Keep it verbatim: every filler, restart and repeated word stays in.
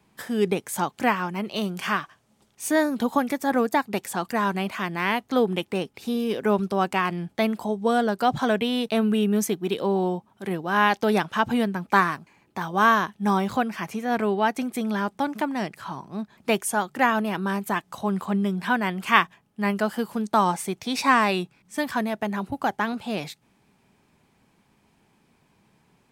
คือเด็กสอกราวนั่นเองค่ะซึ่งทุกคนก็จะรู้จักเด็กสอกราวในฐานะกลุ่มเด็กๆที่รวมตัวกันเต้น cover แล้วก็ parody เอ็ม วี music video หรือว่าตัวอย่างภาพยนตร์ต่างๆแต่ว่าน้อยคนค่ะที่จะรู้ว่าจริงๆแล้วต้นกำเนิดของเด็กสอกราวเนี่ยมาจากคนคนหนึ่งเท่านั้นค่ะนั่นก็คือคุณต่อสิทธิชัยซึ่งเขาเนี่ยเป็นทั้งผู้ก่อตั้งเพจ